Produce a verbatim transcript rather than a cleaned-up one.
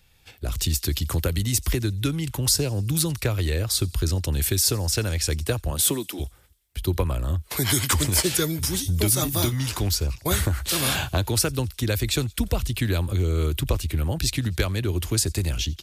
L'artiste, qui comptabilise près de deux mille concerts en douze ans de carrière, se présente en effet seul en scène avec sa guitare pour un solo tour. Plutôt pas mal, hein. deux mille concerts. Ouais, ça va. Un concept donc qu'il affectionne tout particulièrement, euh, tout particulièrement puisqu'il lui permet de retrouver cette énergie